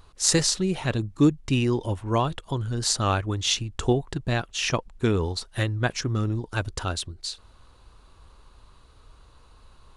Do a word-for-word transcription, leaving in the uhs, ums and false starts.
Cecily had a good deal of right on her side when she talked about shop girls and matrimonial advertisements.